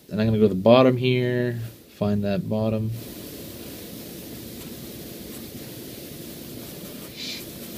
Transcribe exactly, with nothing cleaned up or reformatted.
And I'm going to go to the bottom here, find that bottom.